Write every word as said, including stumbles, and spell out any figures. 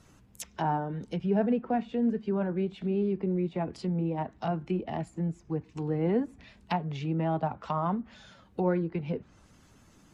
Um, if you have any questions, if you want to reach me, you can reach out to me at of the essence with Liz at gmail dot com, or you can hit